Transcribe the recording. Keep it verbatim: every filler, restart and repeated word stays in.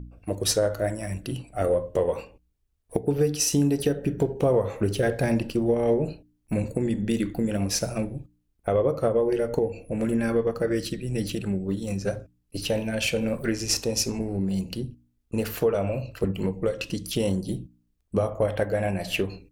mu kusaakaanya nti our power. Okuva ekisinde kya People Power lwe kyatandikibwawo mu nkumi bbiri kkumi na musanvu, ababaka abawerako omuli n'ababaka b'ekibiina ekiri mu buyinza ekya National Resistance Movement ne Forum for Democratic Change bakwatagana nakyo.